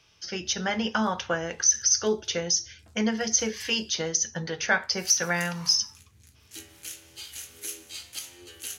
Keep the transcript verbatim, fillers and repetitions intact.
feature many artworks, sculptures, innovative features and attractive surrounds.